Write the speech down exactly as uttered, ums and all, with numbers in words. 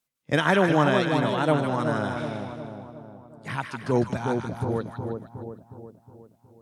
And I don't want to, you know, I don't want to have to go back and forth.